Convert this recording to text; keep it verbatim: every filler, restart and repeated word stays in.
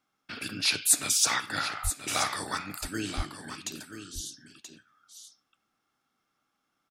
Kinship's Saga, Lager one three, Lager one three.